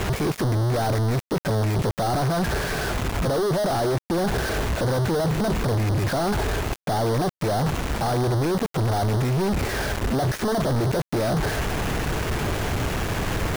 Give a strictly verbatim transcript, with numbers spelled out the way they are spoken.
विशिष्टविज्ञानस्य संगीतकारः प्रौढरायस्य रतिरत्नप्रवीतिका सायणस्य आयुर्वेदसुधानिधिः लक्ष्मणपण्डितस्य